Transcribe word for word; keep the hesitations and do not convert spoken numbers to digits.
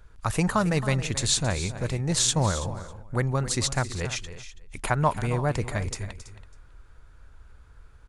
I think I may venture to say that in this soil, when once established, it cannot be eradicated.